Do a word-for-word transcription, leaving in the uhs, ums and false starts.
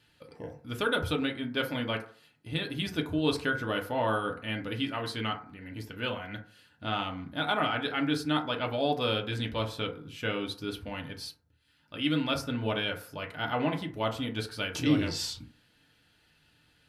Yeah. The third episode make it definitely like he, he's the coolest character by far, and but he's obviously not. I mean, he's the villain. Um, and I don't know. I, I'm just not like of all the Disney Plus shows to this point. It's like even less than What If. Like I, I want to keep watching it just because I feel Jeez. like. I'm,